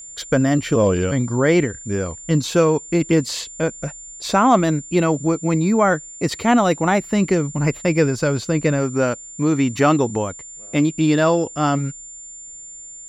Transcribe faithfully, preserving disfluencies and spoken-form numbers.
exponentially, oh, yeah. even greater. Yeah. And so it, it's uh, Solomon. You know, w- when you are, it's kind of like when I think of when I think of this, I was thinking of the movie Jungle Book, wow. and you know, um,